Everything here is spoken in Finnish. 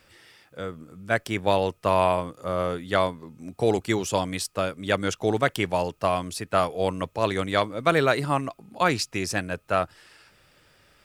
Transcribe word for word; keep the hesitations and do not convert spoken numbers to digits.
väkivaltaa ja koulukiusaamista ja myös kouluväkivaltaa, sitä on paljon ja välillä ihan aistii sen, että